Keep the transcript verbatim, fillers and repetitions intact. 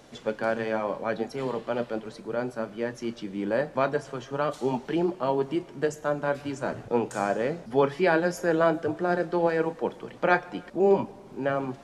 pe care Agenția Europeană pentru Siguranța Aviației Civile va desfășura un prim audit de standardizare, în care vor fi alese la întâmplare două aeroporturi. Practic, cum ne-am